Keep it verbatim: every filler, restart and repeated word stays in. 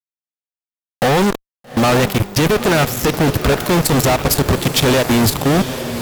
On mal nejakých devätnásť sekúnd pred koncom zápasu proti Čeliabínsku